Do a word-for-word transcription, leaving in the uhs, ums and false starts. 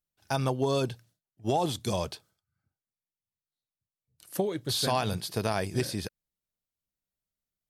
And the Word was God. forty percent. Silence today. Yeah. This is